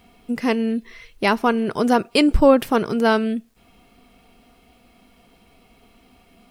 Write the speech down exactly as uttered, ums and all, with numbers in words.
und können ja von unserem Input, von unserem